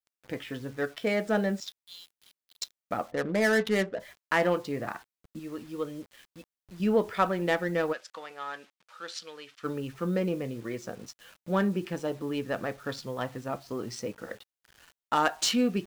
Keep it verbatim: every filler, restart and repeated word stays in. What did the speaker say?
pictures of their kids on Instagram, about their marriages. I don't do that. You will, you will, you will probably never know what's going on personally for me for many, many reasons. One, because I believe that my personal life is absolutely sacred. Uh, two, because